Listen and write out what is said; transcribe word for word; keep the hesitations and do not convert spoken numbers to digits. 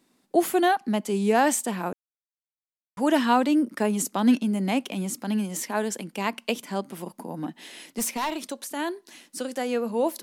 Oefenen met de juiste houding. Goede houding kan je spanning in de nek en je spanning in je schouders en kaak echt helpen voorkomen. Dus ga rechtop staan. Zorg dat je hoofd